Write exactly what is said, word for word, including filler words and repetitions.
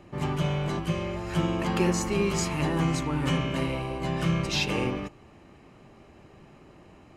I guess these hands weren't made to shape